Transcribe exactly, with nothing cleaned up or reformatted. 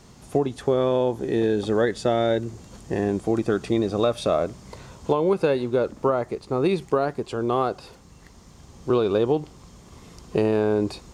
forty twelve is the right side and forty thirteen is the left side. Along with that, you've got brackets. Now these brackets are not really labeled, and